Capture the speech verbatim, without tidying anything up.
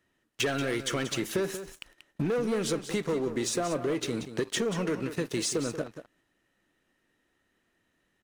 January twenty-fifth, millions of people will be celebrating the two hundred fifty-seventh